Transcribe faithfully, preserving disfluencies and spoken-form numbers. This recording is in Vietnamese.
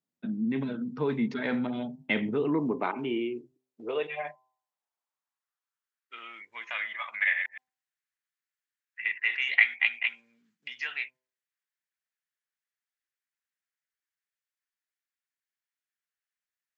Ừm, nhưng mà thôi thì cho em, ơ, em gỡ luôn một ván đi, gỡ nhá. Ừ, ngôi sao hy vọng nè. Thế thế thì anh anh anh đi trước đi.